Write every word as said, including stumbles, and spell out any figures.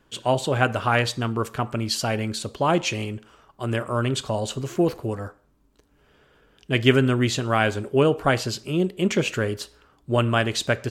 also had the highest number of companies citing supply chain on their earnings calls for the fourth quarter. Now, given the recent rise in oil prices and interest rates, one might expect to